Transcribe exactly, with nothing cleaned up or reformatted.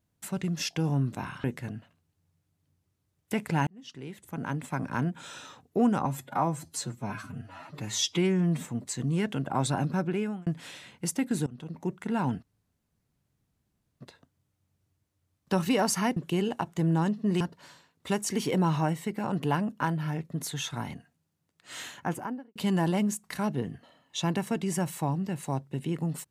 vor dem Sturm war. Der Kleine schläft von Anfang an, ohne oft aufzuwachen. Das Stillen funktioniert und außer ein paar Blähungen ist er gesund und gut gelaunt. Doch wie aus Heiden Gil ab dem neunten Lebensjahr plötzlich immer häufiger und lang anhaltend zu schreien. Als andere Kinder längst krabbeln, scheint er vor dieser Form der Fortbewegung